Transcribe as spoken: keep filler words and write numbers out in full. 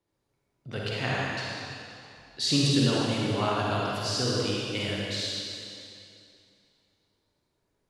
The cat seems to know a lot about the facility, and